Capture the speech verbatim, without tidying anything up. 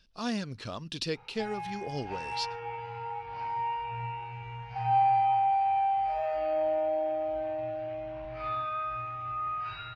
I am come to take care of you always.